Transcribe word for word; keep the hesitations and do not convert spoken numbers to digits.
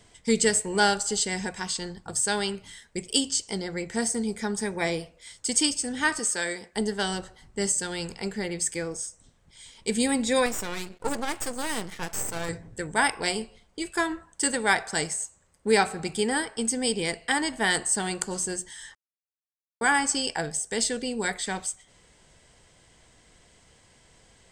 who just loves to share her passion of sewing with each and every person who comes her way to teach them how to sew and develop their sewing and creative skills. If you enjoy sewing or would like to learn how to sew the right way, you've come to the right place. We offer beginner, intermediate and advanced sewing courses, a variety of specialty workshops